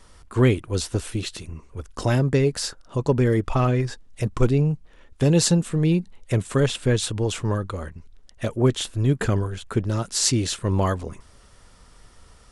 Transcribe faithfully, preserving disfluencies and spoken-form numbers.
Great was the feasting, with clam bakes, huckleberry pies, and pudding, venison for meat, and fresh vegetables from our garden, at which the newcomers could not cease from marveling.